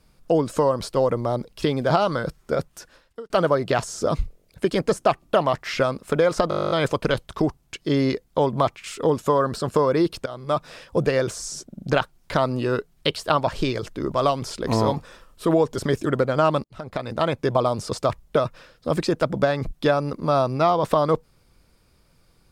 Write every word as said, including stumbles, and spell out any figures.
Old Firm-stormen kring det här mötet, utan det var ju Gassa. Fick inte starta matchen, för dels hade han ju fått rött kort i Old, match, Old Firm som föregick denna, och dels drack han ju, han var helt ur balans liksom. Mm. Så Walter Smith gjorde bedömningen, nej men han kan inte, han är inte i balans att starta. Så han fick sitta på bänken, men nej, vad fan upp.